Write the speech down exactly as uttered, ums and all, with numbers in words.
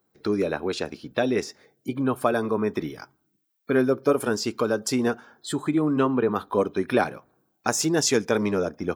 estudia las huellas digitales, ignofalangometría. Pero el doctor Francisco Lazzina sugirió un nombre más corto y claro. Así nació el término dactiloscopia.